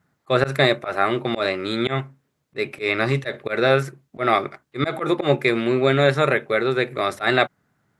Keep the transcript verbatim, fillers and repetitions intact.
cosas que me pasaron como de niño, de que no sé si te acuerdas, bueno, yo me acuerdo como que muy bueno de esos recuerdos de que cuando estaba en la